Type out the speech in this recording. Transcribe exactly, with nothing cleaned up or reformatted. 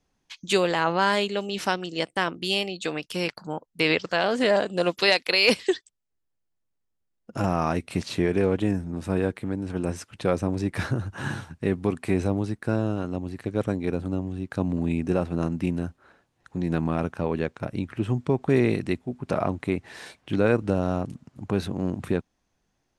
Yo la bailo, mi familia también, y yo me quedé como, de verdad, o sea, no lo podía creer. Ay, qué chévere, oye, no sabía que en Venezuela se escuchaba esa música, eh, porque esa música, la música carranguera es una música muy de la zona andina, Cundinamarca, Boyacá, incluso un poco de, de Cúcuta, aunque yo la verdad, pues un- fui a